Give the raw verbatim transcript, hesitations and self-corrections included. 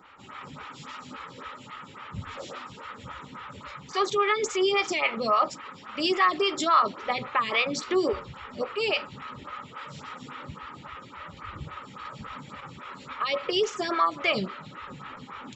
So students, see the chat box. These are the jobs that parents do. Okay. I teach some of them.